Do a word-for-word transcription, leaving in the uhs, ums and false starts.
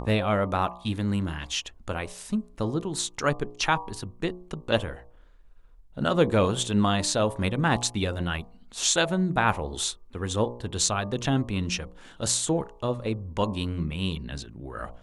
They are about evenly matched, but I think the little striped chap is a bit the better. Another ghost and myself made a match the other night. Seven battles, the result to decide the championship, a sort of a bugging main, as it were.